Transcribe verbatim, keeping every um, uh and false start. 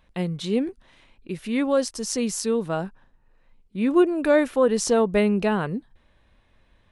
And Jim, if you was to see Silver, you wouldn't go for to sell Ben gun.